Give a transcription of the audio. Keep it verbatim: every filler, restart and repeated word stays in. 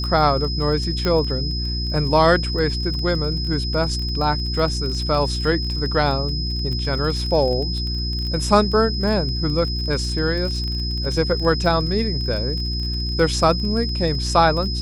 crowd of noisy children and large-waisted women whose best black dresses fell straight to the ground in generous folds, and sunburnt men who looked as serious as if it were town meeting day, there suddenly came silence